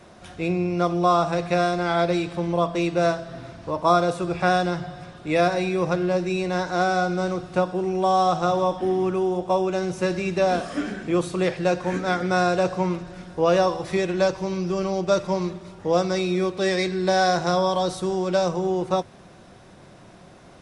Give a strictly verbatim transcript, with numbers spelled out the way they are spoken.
إن الله كان عليكم رقيبا. وقال سبحانه: يا أيها الذين آمنوا اتقوا الله وقولوا قولا سديدا يصلح لكم أعمالكم ويغفر لكم ذنوبكم ومن يطع الله ورسوله فقد